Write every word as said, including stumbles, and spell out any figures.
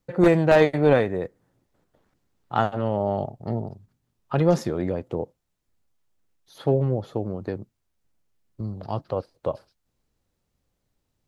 ひゃくえん台ぐらいで、あの、うん。ありますよ、意外と。そう思う、そう思う。で、うん、あったあった。